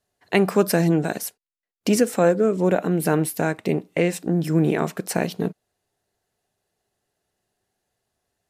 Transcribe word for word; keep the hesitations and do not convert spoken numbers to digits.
Ein kurzer Hinweis. Diese Folge wurde am Samstag, den elften Juni, aufgezeichnet.